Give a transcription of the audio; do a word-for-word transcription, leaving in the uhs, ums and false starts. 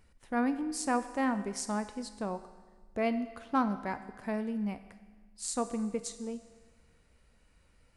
Throwing himself down beside his dog, Ben clung about the curly neck, sobbing bitterly.